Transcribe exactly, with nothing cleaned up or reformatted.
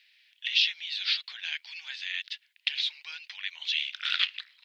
Les chemises au chocolat goût noisette, qu'elles sont bonnes pour les manger.